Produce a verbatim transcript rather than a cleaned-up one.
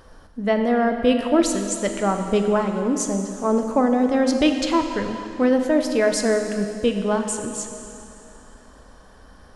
Then there are big horses that draw the big wagons, and on the corner there is a big tap room where the thirsty are served with big glasses.